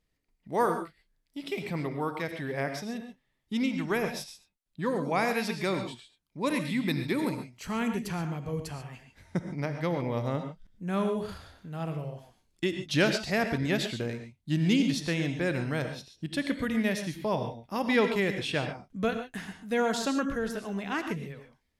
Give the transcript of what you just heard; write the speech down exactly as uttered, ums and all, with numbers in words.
Work? You can't come to work after your accident. You need to rest. You're white as a ghost. What have you been doing? Trying to tie my bow tie. Not going well, huh? No, not at all. It just happened yesterday. You need to stay in bed and rest. You took a pretty nasty fall. I'll be okay at the shop. But there are some repairs that only I can do.